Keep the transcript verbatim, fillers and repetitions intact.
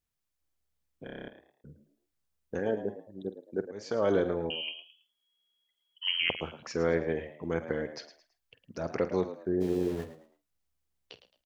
É, é, de- de- depois você olha no mapa que você vai ver como é perto. Dá pra você